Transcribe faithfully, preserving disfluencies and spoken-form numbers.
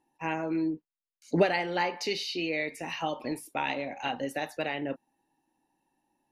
um, what I like to share to help inspire others. That's what I know.